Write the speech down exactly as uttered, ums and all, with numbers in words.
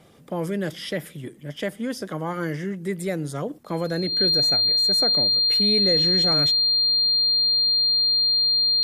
Puis on veut notre chef-lieu. Le chef-lieu, c'est qu'on va avoir un juge dédié à nous autres, qu'on va donner plus de services. C'est ça qu'on veut. Puis le juge en